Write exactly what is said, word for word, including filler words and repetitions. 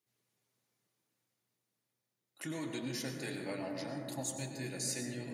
Claude de Neufchâtel-Valangin transmettait la seigneurie